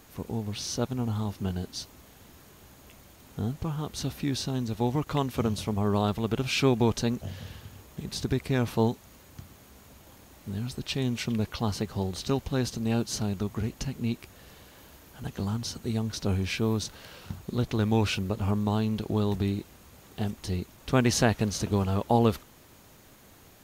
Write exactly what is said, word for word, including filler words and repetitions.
for over seven and a half minutes. And perhaps a few signs of overconfidence from her rival, a bit of showboating. Needs to be careful. And there's the change from the classic hold. Still placed on the outside though, great technique. And a glance at the youngster who shows little emotion, but her mind will be empty. twenty seconds to go now. Olive